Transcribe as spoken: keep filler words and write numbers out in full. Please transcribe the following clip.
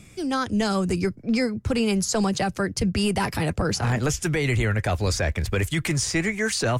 do not know that you're you're putting in so much effort to be that kind of person? All right, let's debate it here in a couple of seconds. But if you consider yourself